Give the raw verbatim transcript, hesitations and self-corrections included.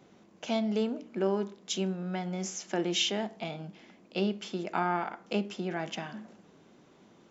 Ken Lim Low Jimenez Felicia and A P R A P Rajah